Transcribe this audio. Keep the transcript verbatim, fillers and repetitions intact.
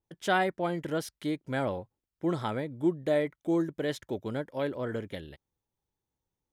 चाय point rusk cake मेळ्ळो, पूण हांवें good diet cold pressed coconut oil order केल्लें.